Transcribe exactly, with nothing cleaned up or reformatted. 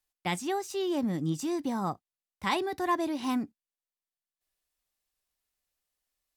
ラジオ シーエムにじゅう 秒タイムトラベル編。